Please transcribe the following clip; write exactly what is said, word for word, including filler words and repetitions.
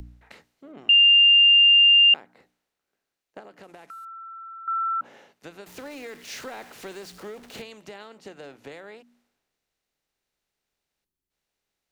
Hmm. Back. That'll come back. The, the three-year trek for this group came down to the very